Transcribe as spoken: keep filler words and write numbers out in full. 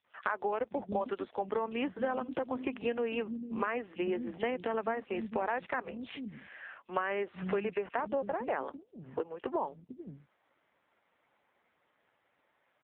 Agora, por conta dos compromissos, ela não está conseguindo ir mais vezes, né? Então ela vai assim, esporadicamente. Mas foi libertador para ela. Foi muito bom.